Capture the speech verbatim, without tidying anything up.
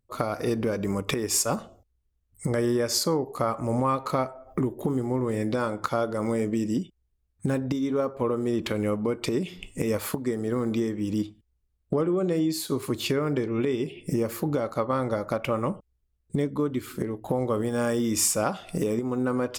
ka Edward Mutesa nga ye yasooka mu mwaka lukumi mu lwenda nkaaga mu ebiri n'addirirwa Apollo Milton Obote eyafuga emirundi ebiri. Waliwo ne Yusufu Kironde Lule eyafuga akabanga akatono ne Godfrey Lukongo Binaayisa eyali munnamate